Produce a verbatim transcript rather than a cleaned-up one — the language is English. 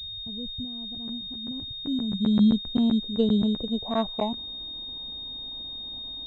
I wish now that I had not humoured you in your plan to bring him to the castle.